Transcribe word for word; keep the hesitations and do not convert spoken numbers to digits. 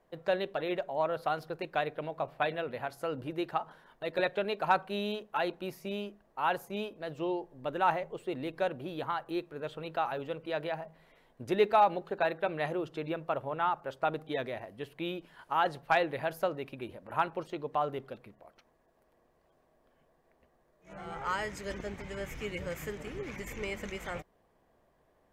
दल ने परेड और सांस्कृतिक कार्यक्रमों का फाइनल रिहर्सल भी देखा। वहीं कलेक्टर ने कहा कि आईपीसी आरसी में जो बदला है उसे लेकर भी यहां एक प्रदर्शनी का आयोजन किया गया है। जिले का मुख्य कार्यक्रम नेहरू स्टेडियम पर होना प्रस्तावित किया गया है, जिसकी आज फाइल रिहर्सल देखी गई है। बुरहानपुर से गोपाल देवकर की रिपोर्ट। आज गणतंत्र दिवस की रिहर्सल थी जिसमें सभी